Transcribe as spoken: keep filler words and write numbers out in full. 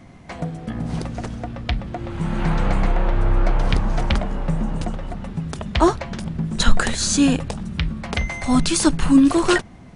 어? 저 글씨 어디서 본 것 같...